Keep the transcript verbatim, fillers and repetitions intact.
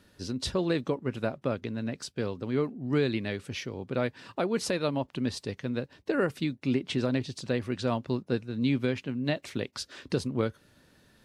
until they've got rid of that bug in the next build, then we won't really know for sure. But I, I would say that I'm optimistic, and that there are a few glitches. I noticed today, for example, that the new version of Netflix doesn't work